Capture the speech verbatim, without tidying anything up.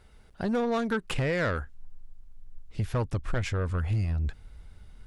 I no longer care." He felt the pressure of her hand.